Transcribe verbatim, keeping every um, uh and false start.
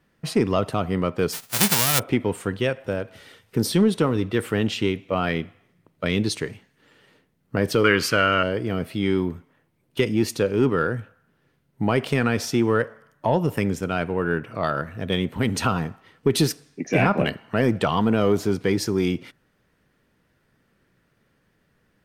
I actually love talking about this. I think a lot of people forget that consumers don't really differentiate by by industry, right? So there's, uh, you know, if you get used to Uber, why can't I see where all the things that I've ordered are at any point in time? Which is exactly happening, right? Like Domino's is basically